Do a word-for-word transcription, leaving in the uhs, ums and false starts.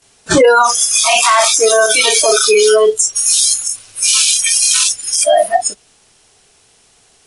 too. I had to. He was so cute. So I had to.